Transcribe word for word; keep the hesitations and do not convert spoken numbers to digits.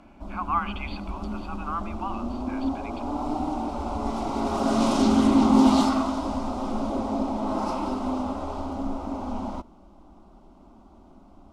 How large do you suppose the Southern Army was, asked Bennington.